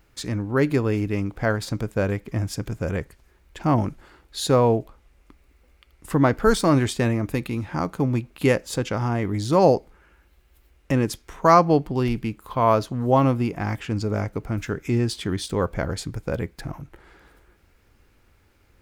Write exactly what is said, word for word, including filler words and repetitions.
in regulating parasympathetic and sympathetic tone. So for my personal understanding, I'm thinking, how can we get such a high result? And it's probably because one of the actions of acupuncture is to restore parasympathetic tone.